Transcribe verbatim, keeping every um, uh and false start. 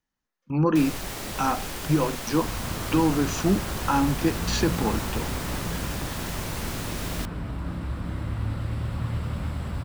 Morì a Pioggio, dove fu anche sepolto.